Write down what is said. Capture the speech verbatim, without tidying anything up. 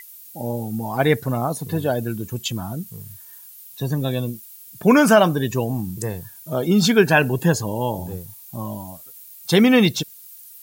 어, 뭐 알이에프나 서태지 음. 아이들도 좋지만 음. 제 생각에는 보는 사람들이 좀 네. 어, 인식을 잘 못해서 네. 어, 재미는 있지